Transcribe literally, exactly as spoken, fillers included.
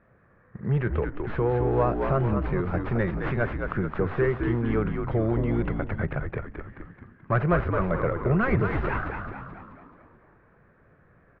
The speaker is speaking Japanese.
見るとしょうわさんじゅうはちねんしがつ助成金による購入とかって書いてあって、まじまじと考えたら同い年じゃん。